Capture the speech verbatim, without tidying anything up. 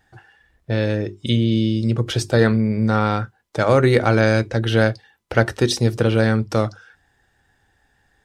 i nie poprzestają na teorii, ale także praktycznie wdrażają to